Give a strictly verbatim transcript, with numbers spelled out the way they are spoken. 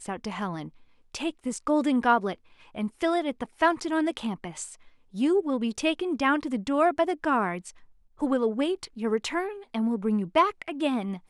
out to Helen. "Take this golden goblet and fill it at the fountain on the campus. You will be taken down to the door by the guards, who will await your return and will bring you back again."